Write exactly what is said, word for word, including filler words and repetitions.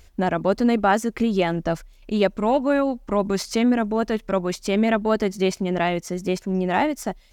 наработанной базы клиентов. И я пробую, пробую с теми работать, пробую с теми работать, здесь мне нравится, здесь мне не нравится.